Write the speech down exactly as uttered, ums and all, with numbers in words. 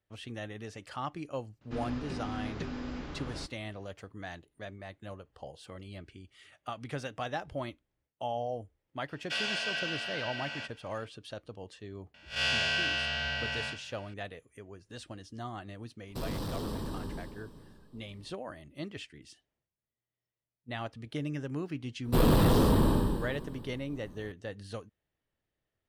that it is a copy of one designed to withstand electric mag magnetic pulse, or an E M P, uh, because by that point, all microchips, even still to this day, all microchips are susceptible to E M Ps. But this is showing that it, it was this one is not, and it was made by a government contractor named Zorin Industries. Now, at the beginning of the movie, did you notice right at the beginning that there that Zo